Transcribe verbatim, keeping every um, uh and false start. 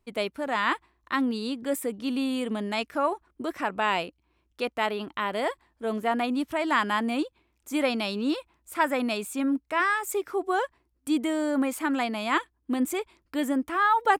फिथाइफोरा आंनि गोसो गिलिर मोन्नायखौ बोखारबाय, केटारिं आरो रंजानायनिफ्राय लानानै जिरायनायनि साजायनायसिम गासैखौबो दिदोमै सामलायनाया मोनसे गोजोनथाव बाथ्रा।